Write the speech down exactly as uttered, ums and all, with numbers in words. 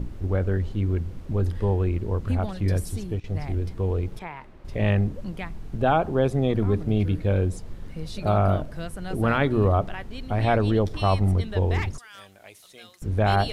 whether he would was bullied, or perhaps you had suspicions he was bullied. And that resonated with me because uh, when I grew up, I had a real problem with bullies. That